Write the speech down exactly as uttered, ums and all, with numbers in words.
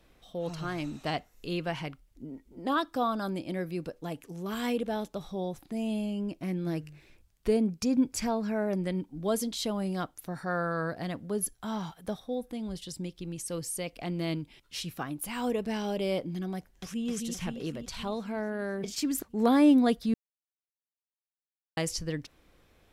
whole time that Ava had not gone on the interview, but like lied about the whole thing and like then didn't tell her and then wasn't showing up for her. And it was, oh, the whole thing was just making me so sick. And then she finds out about it. And then I'm like, please, please just have please, Ava please, tell her. She was lying like you guys to their